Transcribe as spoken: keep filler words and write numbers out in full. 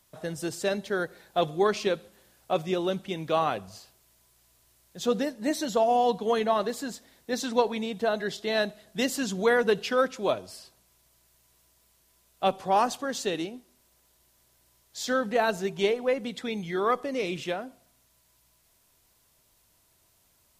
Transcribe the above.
Athens, the center of worship of the Olympian gods. And so this, this is all going on. This is, this is what we need to understand. This is where the church was. A prosperous city, served as the gateway between Europe and Asia.